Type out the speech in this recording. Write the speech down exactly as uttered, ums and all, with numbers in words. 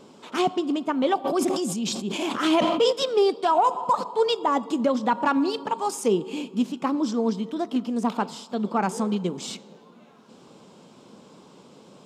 Arrependimento é a melhor coisa que existe. Arrependimento é a oportunidade que Deus dá para mim e para você de ficarmos longe de tudo aquilo que nos afasta do coração de Deus.